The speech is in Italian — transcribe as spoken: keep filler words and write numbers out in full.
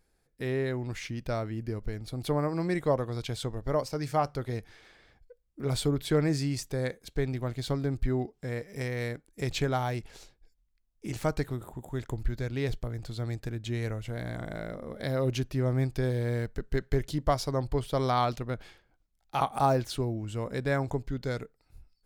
e un'uscita video, penso. Insomma, non, non mi ricordo cosa c'è sopra, però sta di fatto che la soluzione esiste, spendi qualche soldo in più e, e, e ce l'hai. Il fatto è che quel computer lì è spaventosamente leggero, cioè è oggettivamente, per, per chi passa da un posto all'altro, per, ha, ha il suo uso, ed è un computer